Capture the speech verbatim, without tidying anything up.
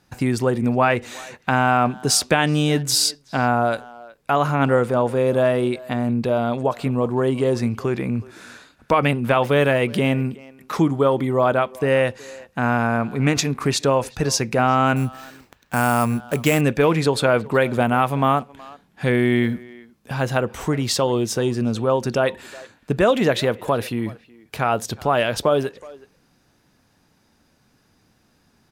Matthews leading the way. Um, the Spaniards, uh, Alejandro Valverde and uh, Joaquin Rodriguez, including, but I mean, Valverde again could well be right up there. Um, we mentioned Christophe, Peter Sagan. Um, again, the Belgians also have Greg Van Avermaet, who has had a pretty solid season as well to date. The Belgians actually have quite a few cards to play. I suppose